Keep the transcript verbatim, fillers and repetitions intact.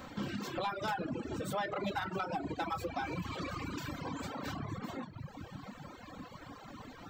pelanggan sesuai permintaan pelanggan kita masukkan.